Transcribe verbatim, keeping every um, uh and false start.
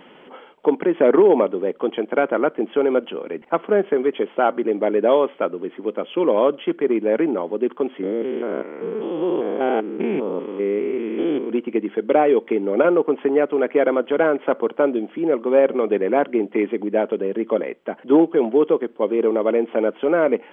compresa Roma, dove è concentrata l'attenzione maggiore. Affluenza invece stabile in Valle d'Aosta, dove si vota solo oggi per il rinnovo del Consiglio. Politiche di febbraio che non hanno consegnato una chiara maggioranza, portando infine al governo delle larghe intese guidato da Enrico Letta. Dunque un voto che può avere una valenza nazionale,